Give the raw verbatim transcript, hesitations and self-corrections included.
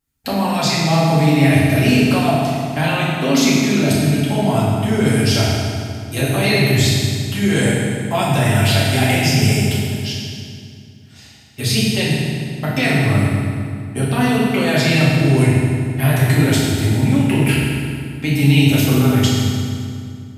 Mä lasin valkoviiniä ehkä liikaa. Hän oli tosi kyllästynyt omaan työhönsä ja erityisesti työnantajansa ja esihenkilönsä. Ja sitten mä kerroin jotain juttuja siinä puhuin. Häntä kyllästytti mun jutut. Piti niitä todennäköisesti